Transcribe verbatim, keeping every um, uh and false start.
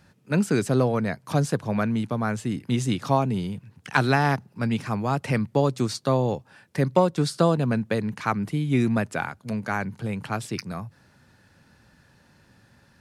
หนังสือ slow เนี่ยคอนเซปต์ของมันมีประมาณสี่มีสี่ข้อนี้อันแรกมันมีคำว่า tempo giusto tempo giusto เนี่ยมันเป็นคำที่ยืมมาจากวงการเพลงคลาสสิกเนาะ